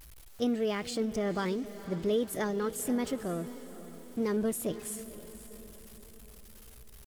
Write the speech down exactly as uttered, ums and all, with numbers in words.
In reaction turbine, the blades are not symmetrical. Number six.